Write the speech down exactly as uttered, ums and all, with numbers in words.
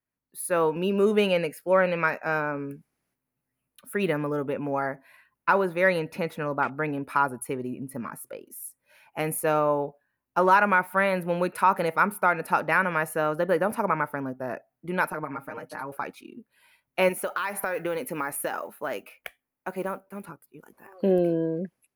so me moving and exploring in my um, freedom a little bit more, I was very intentional about bringing positivity into my space. And so a lot of my friends, when we're talking, if I'm starting to talk down on myself, they'll be like, don't talk about my friend like that. Do not talk about my friend like that. I will fight you. And so I started doing it to myself. Like, okay, don't don't talk to you like that. Mm.